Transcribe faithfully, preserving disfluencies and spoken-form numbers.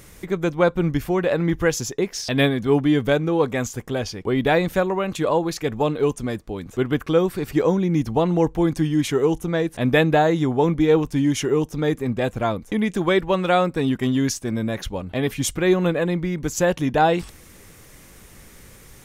Pick up that weapon before the enemy presses X, and then it will be a Vandal against the Classic. When you die in Valorant, you always get one ultimate point. But with Clove, if you only need one more point to use your ultimate, and then die, you won't be able to use your ultimate in that round. You need to wait one round and you can use it in the next one. And if you spray on an enemy but sadly die,